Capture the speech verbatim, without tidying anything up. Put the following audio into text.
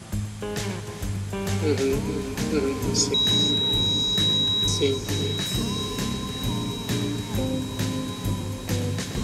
Uhum, uhum, sim. Sim.